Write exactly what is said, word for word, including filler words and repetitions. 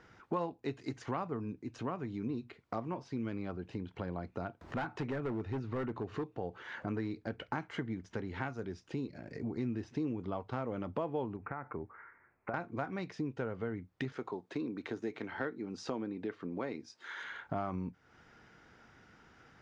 Well, it, it's rather it's rather unique. I've not seen many other teams play like that. That together with his vertical football and the at- attributes that he has at his team uh, in this team with Lautaro and above all Lukaku, that that makes Inter a very difficult team because they can hurt you in so many different ways. Um,